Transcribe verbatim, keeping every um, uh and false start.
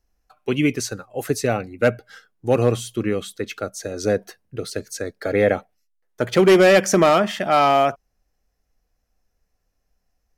podívejte se na oficiální web warhorse studios tečka cé zet do sekce kariéra. Tak čau Dave, jak se máš? A